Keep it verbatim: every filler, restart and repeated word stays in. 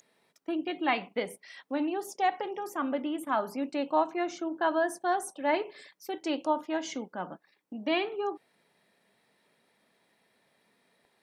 Think it like this. When you step into somebody's house, you take off your shoe covers first, right? So take off your shoe cover. Then you